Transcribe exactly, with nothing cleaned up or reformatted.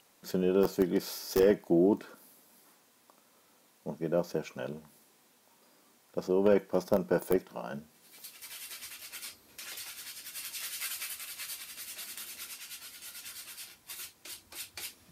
funktioniert das wirklich sehr gut und geht auch sehr schnell. Das Uhrwerk passt dann perfekt rein.